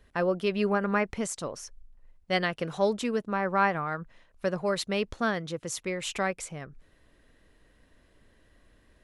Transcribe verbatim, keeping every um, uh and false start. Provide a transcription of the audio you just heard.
I will give you one of my pistols. Then I can hold you with my right arm, for the horse may plunge if a spear strikes him.